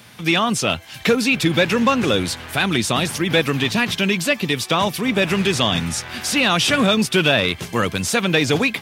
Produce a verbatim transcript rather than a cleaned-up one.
The answer. Cozy two-bedroom bungalows, family-size three-bedroom detached and executive-style three-bedroom designs. See our show homes today. We're open seven days a week,